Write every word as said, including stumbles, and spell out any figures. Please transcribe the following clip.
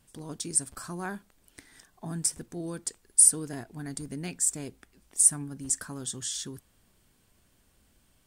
blotches of colour onto the board so that when I do the next step, some of these colours will show.